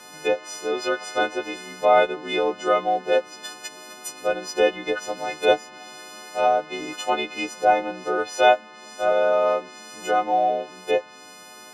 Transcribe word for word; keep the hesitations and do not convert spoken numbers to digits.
bits. Those are expensive if you buy the real Dremel bits, but instead you get something like this. Uh, the twenty piece diamond burr set uh, Dremel bit